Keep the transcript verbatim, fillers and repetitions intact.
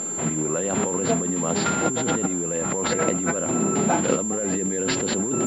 di wilayah Polres Banyumas, khususnya di wilayah Polsek Aji Barang. Dalam razia miras tersebut,